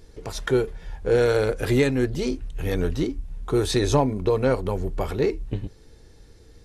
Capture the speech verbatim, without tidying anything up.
Parce que euh, rien ne dit, rien ne dit que ces hommes d'honneur dont vous parlez, mmh.